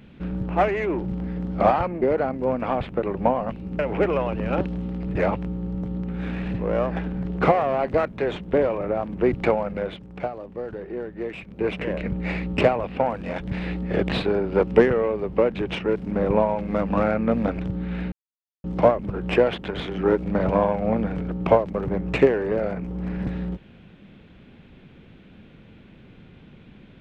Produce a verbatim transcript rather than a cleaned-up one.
How are you? Uh, I'm good. I'm going to the hospital tomorrow. And whittle on you, huh? Yeah. Well, Carl, I got this bill that I'm vetoing, this Palo Verde Irrigation District yeah. in California. It's uh, the Bureau of the Budget's written me a long memorandum, and the Department of Justice has written me a long one, and the Department of Interior, and